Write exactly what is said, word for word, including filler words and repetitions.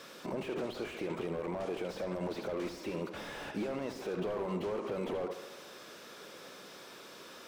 Începem să știm, prin urmare, ce înseamnă muzica lui Sting. Ea nu este doar un dor pentru a